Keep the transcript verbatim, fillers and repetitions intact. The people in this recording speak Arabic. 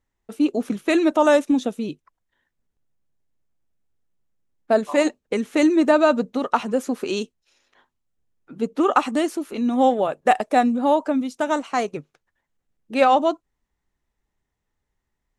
شفيق، وفي الفيلم طلع اسمه شفيق. فالفيلم الفيلم ده بقى بتدور احداثه في ايه؟ بتدور احداثه في ان هو ده كان هو كان بيشتغل حاجب، جه قبض